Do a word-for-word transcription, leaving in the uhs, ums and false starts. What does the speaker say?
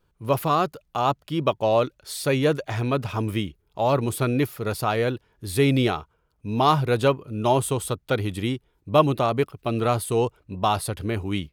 وفات آپ کی بقول سید احمد حموی اور مصنف رسائل زینیہ ماہ رجب نو سو ستر ہجری بمطابق پندرہ سو باسٹھ میں ہوئی.